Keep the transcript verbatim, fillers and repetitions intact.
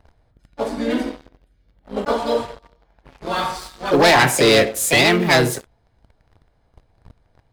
The way I see it, Sam has